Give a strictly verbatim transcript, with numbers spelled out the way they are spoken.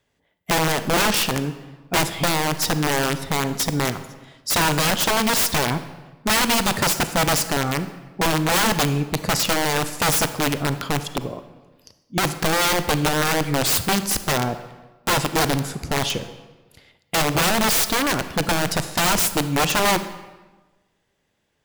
and that motion of hand to mouth, hand to mouth. So eventually you stop, maybe because the foot is gone, or maybe because you're now physically uncomfortable. You've gone beyond your sweet spot of eating for pleasure. And when you stop, you're going to face the usual